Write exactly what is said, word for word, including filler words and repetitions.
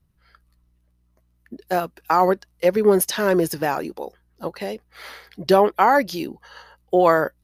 Uh, our everyone's time is valuable, okay? Don't argue or